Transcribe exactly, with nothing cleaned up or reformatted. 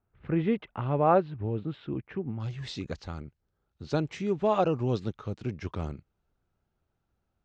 فرٛجٕچ آواز بوزنہٕ سۭتۍ چھُ مایوٗسی گژھان، زن چھُ یہِ وارٕ روزنہٕ خٲطرٕ جُکان۔